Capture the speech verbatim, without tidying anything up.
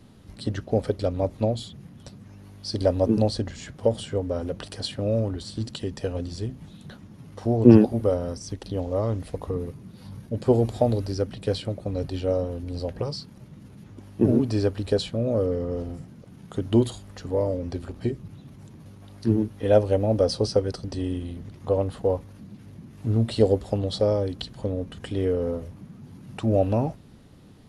qui est du coup en fait de la maintenance. C'est de la Mm. maintenance et du support sur bah, l'application, le site qui a été réalisé pour du Mm. coup bah, ces clients-là, une fois que on peut reprendre des applications qu'on a déjà mises en place ou Mhm. des applications euh, que d'autres, tu vois, ont développées. Mhm. Et là vraiment, bah, soit ça va être des, encore une fois, nous qui reprenons ça et qui prenons toutes les, euh, tout en main,